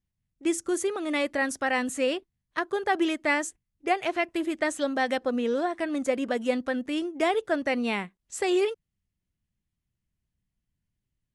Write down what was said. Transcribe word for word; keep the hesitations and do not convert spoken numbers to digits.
Diskusi mengenai transparansi, akuntabilitas, dan efektivitas lembaga pemilu akan menjadi bagian penting dari kontennya. Seiring